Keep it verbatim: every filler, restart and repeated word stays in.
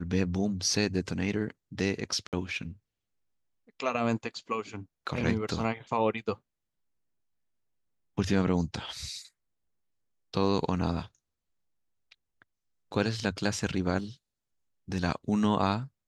B, boom. C, detonator. D, explosion. Claramente explosion. Correcto. Es mi personaje favorito. Última pregunta. Todo o nada. ¿Cuál es la clase rival de la uno A